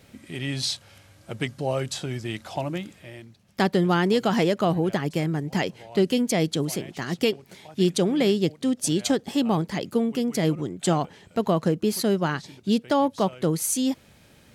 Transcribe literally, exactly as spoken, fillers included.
It is a big blow to the economy and達頓話呢一個係一個好大嘅問題，對經濟造成打擊。而總理亦都指出，希望提供經濟援助，不過佢必須話以多角度思